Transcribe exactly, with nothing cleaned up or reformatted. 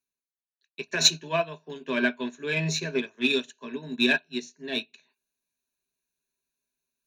Está situado junto a la confluencia de los ríos Columbia y Snake.